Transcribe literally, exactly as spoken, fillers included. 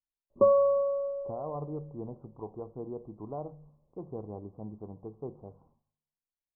Cada barrio tiene su propia feria titular que se realiza en diferentes fechas.